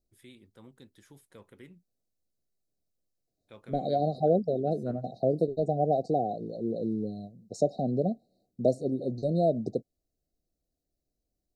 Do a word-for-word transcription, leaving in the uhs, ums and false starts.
في انت ممكن تشوف كوكبين، ما كوكبين يعني انا بينهم حاولت والله، يعني بالسنة. انا حاولت كذا مره اطلع ال- ال- ال- السطح عندنا، بس ال- الدنيا بتبقى